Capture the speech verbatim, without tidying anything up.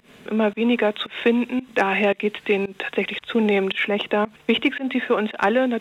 immer weniger zu finden. Daher geht es denen tatsächlich zunehmend schlechter. Wichtig sind sie für uns alle.